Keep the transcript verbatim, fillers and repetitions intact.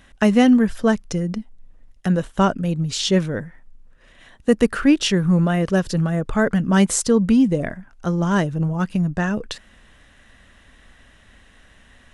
I then reflected, and the thought made me shiver, that the creature whom I had left in my apartment might still be there, alive and walking about.